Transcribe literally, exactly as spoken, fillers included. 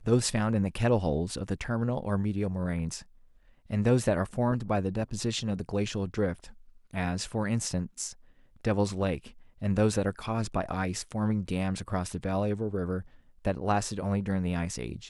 those found in the kettle holes of the terminal or medial moraines, and those that are formed by the deposition of the glacial drift, as, for instance, Devil's Lake, and those that are caused by ice forming dams across the valley of a river that lasted only during the Ice Age.